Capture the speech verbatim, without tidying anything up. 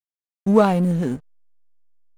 Uegnethed